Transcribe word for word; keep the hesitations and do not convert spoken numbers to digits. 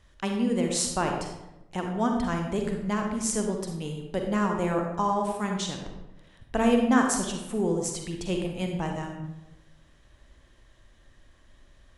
I knew their spite. At one time they could not be civil to me, but now they are all friendship. But I am not such a fool as to be taken in by them.